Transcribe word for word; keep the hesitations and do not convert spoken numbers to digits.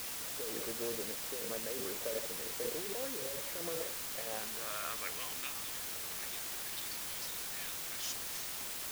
So we could go to the, my neighbor texted me, said, who are you? Let's come in. And uh, I was like, well, no.